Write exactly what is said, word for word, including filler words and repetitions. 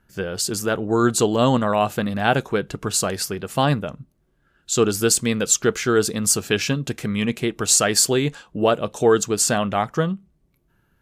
this is that words alone are often inadequate to precisely define them. So does this mean that Scripture is insufficient to communicate precisely what accords with sound doctrine?